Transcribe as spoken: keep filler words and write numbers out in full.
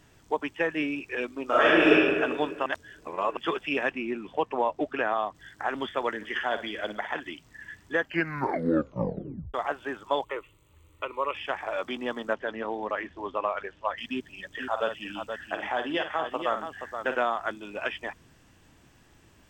وبالتالي من المنطلق تؤتي هذه الخطوة أكلها على المستوى الانتخابي المحلي، لكن تعزز موقف المرشح بنيامين نتنياهو رئيس الوزراء الإسرائيلي في انتخاباته الحالية، خاصة لدى الأجنحة